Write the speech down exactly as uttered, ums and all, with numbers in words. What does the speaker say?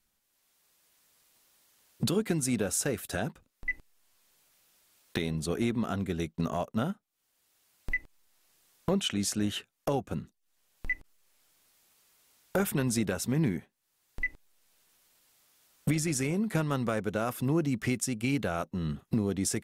Drücken Sie das Save-Tab, den soeben angelegten Ordner und schließlich Open. Öffnen Sie das Menü. Wie Sie sehen, kann man bei Bedarf nur die P C G-Daten, nur die